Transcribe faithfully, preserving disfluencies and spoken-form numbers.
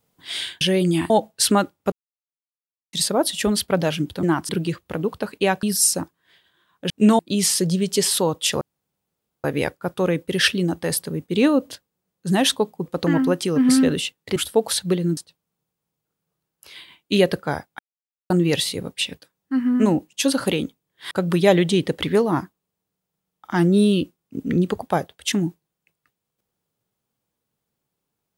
Женя, ну, смотри, интересоваться, что у нас с продажами, потому что на других продуктах и из, но из девятисот человек, которые перешли на тестовый период, знаешь, сколько потом mm-hmm. оплатила mm-hmm. последующий? Потому что фокусы были на... И я такая, конверсии вообще-то. Mm-hmm. Ну, что за хрень? Как бы я людей-то привела, они не покупают. Почему?